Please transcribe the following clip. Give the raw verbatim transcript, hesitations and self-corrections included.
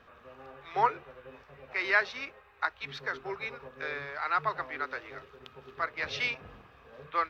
molt que hi hagi equips que es vulguin eh, anar pel campionat de Lliga. Perquè així, doncs,